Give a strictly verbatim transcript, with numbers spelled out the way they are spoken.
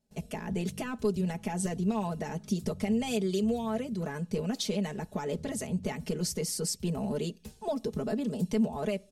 Accade. Il capo di una casa di moda, Tito Cannelli, muore durante una cena alla quale è presente anche lo stesso Spinori. Molto probabilmente muore